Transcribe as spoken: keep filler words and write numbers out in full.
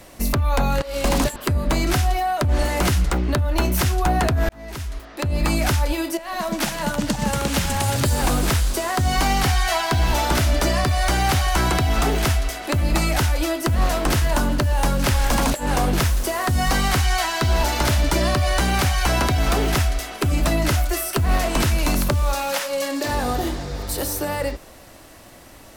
Just let it